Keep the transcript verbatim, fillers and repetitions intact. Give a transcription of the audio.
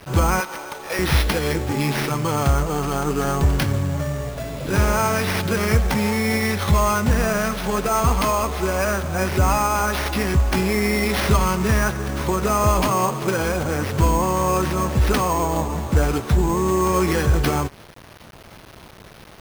Ba't este بیخمرم دست بی خانه خدا حافظ عشق بی خانه خدا حافظ باز افتاد در کوی غم